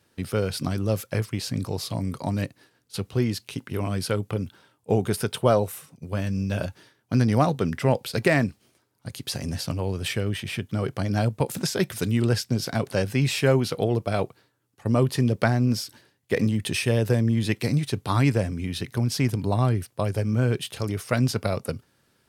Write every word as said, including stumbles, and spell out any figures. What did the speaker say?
verse, and I love every single song on it. So please keep your eyes open. August the twelfth, when uh, when the new album drops. Again, I keep saying this on all of the shows, you should know it by now, but for the sake of the new listeners out there, these shows are all about promoting the bands, getting you to share their music, getting you to buy their music, go and see them live, buy their merch, tell your friends about them.